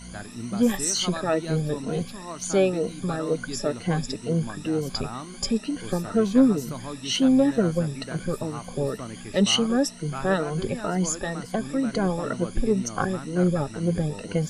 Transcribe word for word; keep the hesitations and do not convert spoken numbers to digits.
Yes, she cried vehemently, saying it with my look of sarcastic incredulity. Taken from her room! She never went of her own accord, and she must be found if I spend every dollar of a pittance I have laid up in the bank against